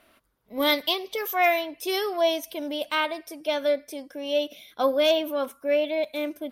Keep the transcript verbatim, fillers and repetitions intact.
When interfering, two waves can be added together to create a wave of greater amplitude.